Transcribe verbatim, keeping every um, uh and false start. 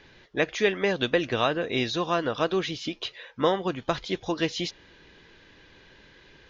L'actuel maire de Belgrade est Zoran Radojicić, membre du Parti progressiste.